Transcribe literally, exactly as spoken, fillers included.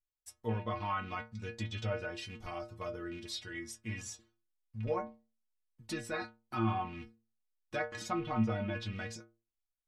or behind like the digitization path of other industries is what does that, um, that sometimes I imagine makes it